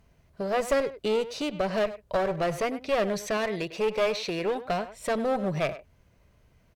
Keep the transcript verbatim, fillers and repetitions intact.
गज़ल एक ही बहर और वज़न के अनुसार लिखे गए शेरों का समूह है।